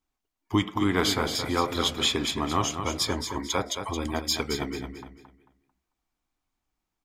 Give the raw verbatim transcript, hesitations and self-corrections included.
Vuit cuirassats i altres vaixells menors van ser enfonsats o danyats severament.